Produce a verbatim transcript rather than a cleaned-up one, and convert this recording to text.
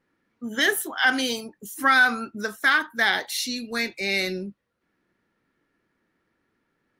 this, I mean, from the fact that she went in